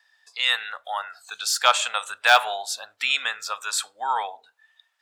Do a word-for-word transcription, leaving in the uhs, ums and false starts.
in on the discussion of the devils and demons of this world,